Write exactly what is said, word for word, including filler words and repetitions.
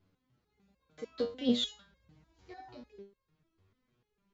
Ты тупишь.